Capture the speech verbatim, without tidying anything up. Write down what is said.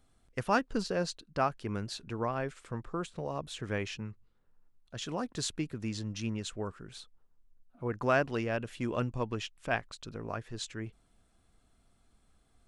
If I possessed documents derived from personal observation, I should like to speak of these ingenious workers. I would gladly add a few unpublished facts to their life history.